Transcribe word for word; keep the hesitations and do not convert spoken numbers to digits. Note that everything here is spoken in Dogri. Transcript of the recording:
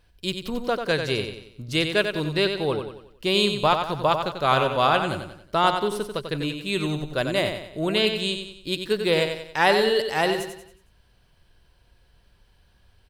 इत्थूं तक्कर जे जेकर तुं'दे कोल केईं बक्ख-बक्ख कारोबार न, तां तुस तकनीकी रूप कन्नै उ'नें गी इक गै एल एल